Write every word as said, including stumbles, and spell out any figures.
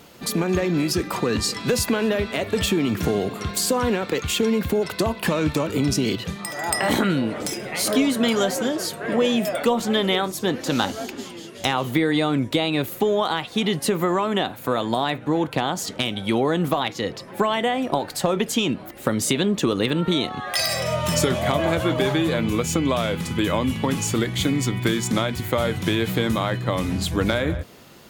Monday Music Quiz, this Monday at the Tuning Fork. Sign up at tuning fork dot co dot n z. Excuse me, listeners, we've got an announcement to make. Our very own Gang of Four are headed to Verona for a live broadcast, and you're invited. Friday, October tenth, from seven to eleven p m. So come have a bevy and listen live to the on-point selections of these ninety-five B F M icons. Renee?